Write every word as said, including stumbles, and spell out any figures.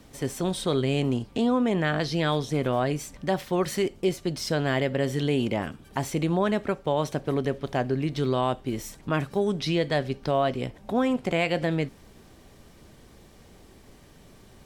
Sessão solene em homenagem aos heróis da Força Expedicionária Brasileira. A cerimônia proposta pelo deputado Lídio Lopes marcou o dia da vitória com a entrega da medalha